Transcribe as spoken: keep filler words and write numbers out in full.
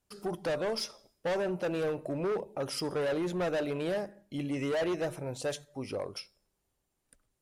Els seus portadors poden tenir en comú el surrealisme dalinià i l'ideari de Francesc Pujols.